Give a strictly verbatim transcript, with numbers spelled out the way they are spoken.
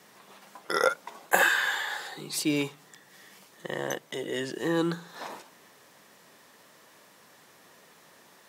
You see that it is in.